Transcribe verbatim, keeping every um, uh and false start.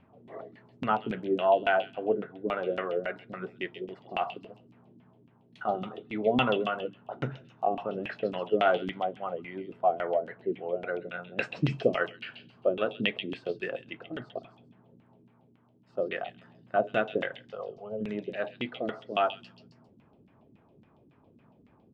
not going to be all that. I wouldn't run it ever. I just wanted to see if it was possible. Um, if you want to run it off an external drive, you might want to use a FireWire cable rather than an S D card. But let's make use of the S D card slot. So yeah, that's that there. So we're going to need the S D card slot.